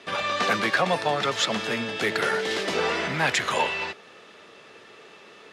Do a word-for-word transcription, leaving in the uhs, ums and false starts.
and become a part of something bigger, magical.